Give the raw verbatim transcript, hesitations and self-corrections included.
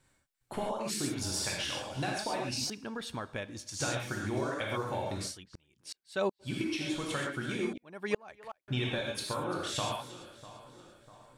Quality sleep is essential, and that's why the Sleep Number Smart Bed is designed for your ever-evolving sleep needs. So you can choose what's right for you whenever you like. Need a bed that's firmer or soft?